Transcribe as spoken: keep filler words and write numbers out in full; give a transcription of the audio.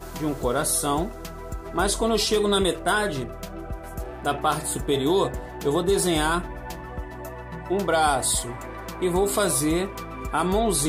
de um coração, mas quando eu chego na metade da parte superior, eu vou desenhar um braço e vou fazer a mãozinha.